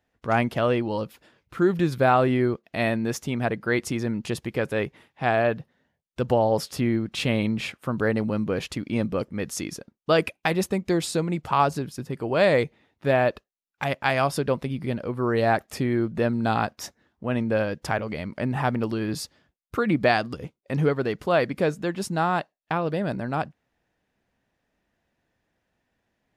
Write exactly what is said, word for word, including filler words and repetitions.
Brian Kelly will have proved his value, and this team had a great season just because they had the balls to change from Brandon Wimbush to Ian Book midseason. Like, I just think there's so many positives to take away that I, I also don't think you can overreact to them not winning the title game and having to lose pretty badly and whoever they play, because they're just not Alabama and they're not